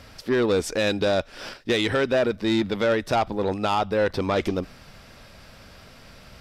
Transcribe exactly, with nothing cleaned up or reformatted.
Fearless. And, uh, yeah, you heard that at the, the very top, a little nod there to Mike and the